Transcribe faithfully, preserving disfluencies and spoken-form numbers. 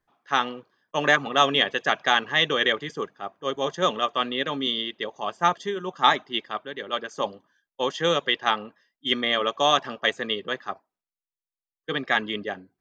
ทางโรงแรมของเราเนี่ยจะจัดการให้โดยเร็วที่สุดครับโดย voucher ของเราตอนนี้เรามีเดี๋ยวขอทราบชื่อลูกค้าอีกทีครับแล้วเดี๋ยวเราจะส่ง voucher ไปทางอีเมลแล้วก็ทางไปรษณีย์ด้วยครับเพื่อเป็นการยืนยัน